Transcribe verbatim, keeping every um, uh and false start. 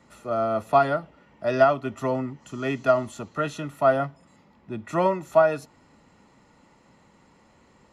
uh, fire allow the drone to lay down suppression fire. The drone fires